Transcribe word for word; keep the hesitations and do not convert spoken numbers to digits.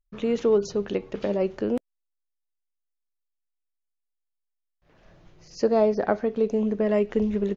Please also click the bell icon. So guys, after clicking the bell icon, you will